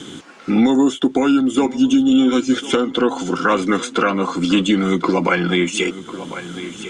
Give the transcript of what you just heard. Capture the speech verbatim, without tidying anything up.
Мы выступаем за объединение таких центров в разных странах в единую глобальную сеть.